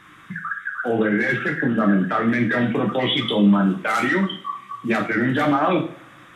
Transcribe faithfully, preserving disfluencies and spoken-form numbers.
obedece fundamentalmente a un propósito humanitario y hacer un llamado